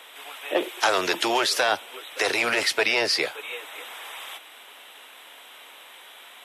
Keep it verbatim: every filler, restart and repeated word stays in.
a donde tuvo esta terrible experiencia.